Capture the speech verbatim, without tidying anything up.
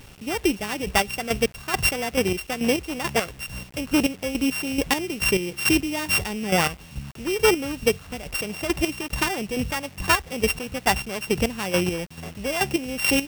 You'll be guided by some of the top celebrities from major networks, including A B C, N B C, C B S, and more. We will move the critics and showcase your talent in front of top industry professionals who can hire you. There can you see